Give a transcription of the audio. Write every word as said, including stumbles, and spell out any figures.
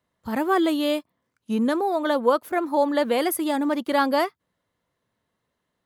பரவால்லயே, இன்னமும் உங்கள வொர்க் ஃப்ரம் ஹோம்ல வேல செய்ய அனுமதிக்கறாங்க.